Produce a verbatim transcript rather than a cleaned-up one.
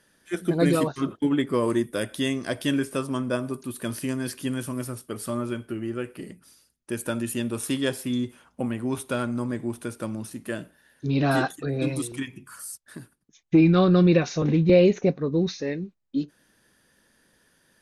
es tu Tengo yo principal público ahorita? ¿A quién, a quién le estás mandando tus canciones? ¿Quiénes son esas personas en tu vida que te están diciendo sigue así o me gusta, no me gusta esta música? ¿Qui- Mira, ¿Quiénes son tus eh, críticos? sí, no, no, mira, son D Js que producen y